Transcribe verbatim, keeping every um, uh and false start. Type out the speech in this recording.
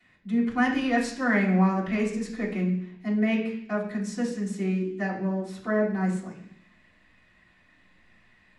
Do plenty of stirring while the paste is cooking and make of consistency that will spread nicely.